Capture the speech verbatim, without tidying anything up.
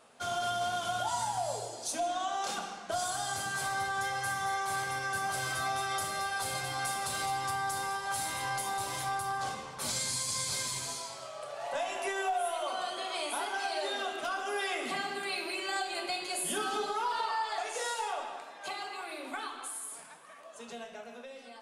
Xin chân thành cảm ơn quý vị.